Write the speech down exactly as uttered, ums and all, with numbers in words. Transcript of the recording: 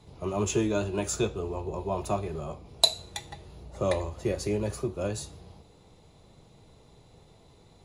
I'm, I'm gonna show you guys the next clip of what, of what I'm talking about. So yeah, see you in the next clip, guys.